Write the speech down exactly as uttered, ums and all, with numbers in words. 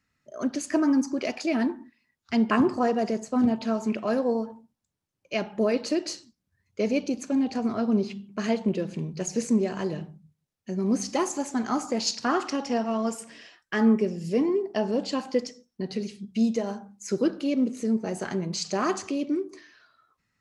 und das kann man ganz gut erklären, ein Bankräuber, der zweihunderttausend Euro erbeutet, der wird die zweihunderttausend Euro nicht behalten dürfen. Das wissen wir alle. Also man muss das, was man aus der Straftat heraus an Gewinn erwirtschaftet, natürlich wieder zurückgeben bzw. an den Staat geben.